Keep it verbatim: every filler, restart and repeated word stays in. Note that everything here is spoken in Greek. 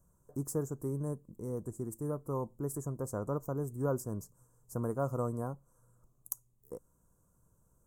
ήξερες ότι είναι ε, το χειριστήριο από το PlayStation τέσσερα. Τώρα που θα λες DualSense σε μερικά χρόνια,